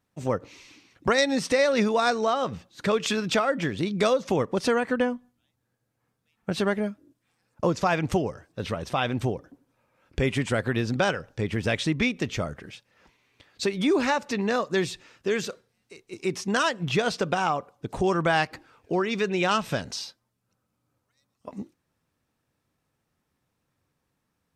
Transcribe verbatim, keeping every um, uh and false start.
for it. Brandon Staley, who I love, is coach of the Chargers. He goes for it. What's their record now? What's their record now? Oh, it's five and four. That's right. It's five and four. Patriots' record isn't better. Patriots actually beat the Chargers. So you have to know there's there's it's not just about the quarterback or even the offense.